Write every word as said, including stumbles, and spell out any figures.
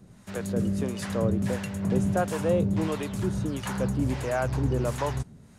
Per tradizioni storiche, l'estate ed è uno dei più significativi teatri della boxe